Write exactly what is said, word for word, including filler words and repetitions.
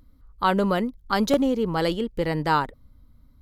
அனுமன் அஞ்சனேரி மலையில் பிறந்தார்.